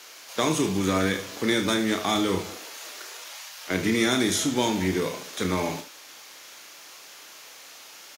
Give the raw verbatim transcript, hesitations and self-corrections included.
တောင်းဆိုပူဇော်တဲ့ခုနှစ်တိုင်းများအားလုံးအဲဒီနေ့ကနေစုပေါင်းပြီးတော့ကျွန်တော်